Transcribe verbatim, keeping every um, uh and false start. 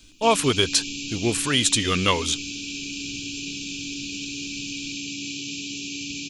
Off with it. It will freeze to your nose.